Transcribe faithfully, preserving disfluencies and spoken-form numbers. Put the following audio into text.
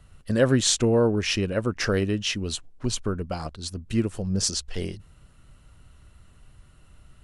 In every store where she had ever traded, she was whispered about as the beautiful Missus Page.